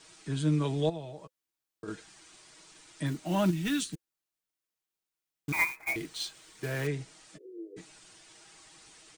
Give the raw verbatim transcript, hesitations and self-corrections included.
is in the law of the Lord, and on his law day and night.